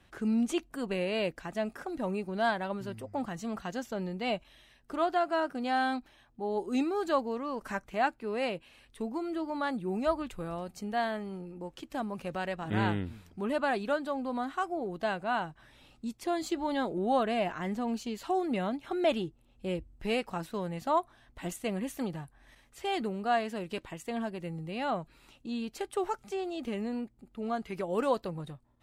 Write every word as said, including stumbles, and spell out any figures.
금지급의 가장 큰 병이구나라고 하면서 음. 조금 관심을 가졌었는데 그러다가 그냥 뭐 의무적으로 각 대학교에 조금 조금만 용역을 줘요. 진단 뭐 키트 한번 개발해봐라. 음. 뭘 해봐라. 이런 정도만 하고 오다가 이천십오 년 오월에 안성시 서운면 현메리 예, 배과수원에서 발생을 했습니다. 새 농가에서 이렇게 발생을 하게 됐는데요. 이 최초 확진이 되는 동안 되게 어려웠던 거죠.